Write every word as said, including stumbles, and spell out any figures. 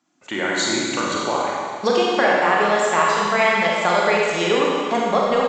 D I C terms apply. Looking for a fabulous fashion brand that celebrates you? Then look no